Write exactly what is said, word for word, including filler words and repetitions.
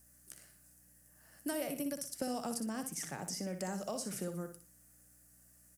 Nou ja, ik denk dat het wel automatisch gaat. Dus inderdaad, als er veel wordt